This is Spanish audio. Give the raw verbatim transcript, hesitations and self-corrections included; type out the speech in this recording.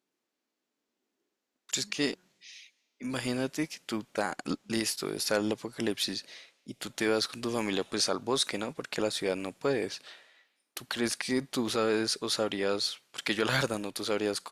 Pero es que imagínate que tú está listo, está el apocalipsis y tú te vas con tu familia pues al bosque, ¿no? Porque a la ciudad no puedes. ¿Tú crees que tú sabes o sabrías, porque yo la verdad no, tú sabrías